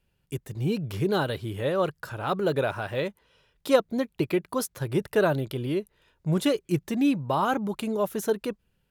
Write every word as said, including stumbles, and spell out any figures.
इतनी घिन आ रही है और खराब लग रहा है कि अपने टिकट को स्थगित कराने के लिए मुझे इतनी बार बुकिंग ऑफ़िसर के